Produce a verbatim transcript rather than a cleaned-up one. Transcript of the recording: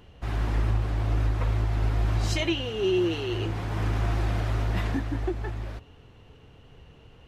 Shitty.